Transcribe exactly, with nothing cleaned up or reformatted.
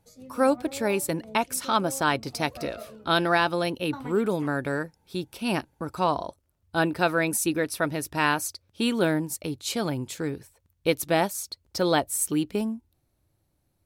Crowe portrays an ex-homicide detective, unraveling a brutal murder he can't recall. Uncovering secrets from his past, he learns a chilling truth. It's best to let sleeping